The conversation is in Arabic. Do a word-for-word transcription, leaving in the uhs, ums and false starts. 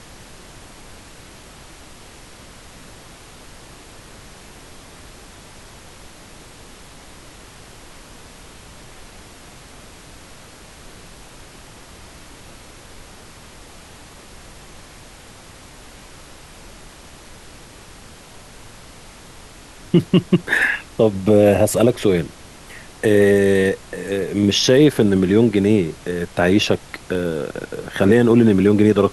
طب آه، هسألك سؤال. آه، آه، مش شايف ان مليون جنيه آه، تعيشك؟ آه، خلينا نقول ان مليون جنيه ده